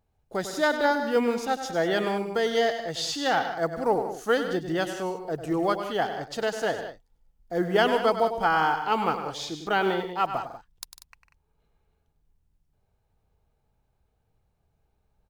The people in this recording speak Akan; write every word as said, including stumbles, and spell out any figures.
Kwasiada wiem nsakyerɛyɛ no bɛyɛ ɛhye a ɛboro frɛgyedeɛ so aduowɔtwe a ɛkyerɛ sɛ awia no bɛbɔ paa ama ɔhyebrane aba.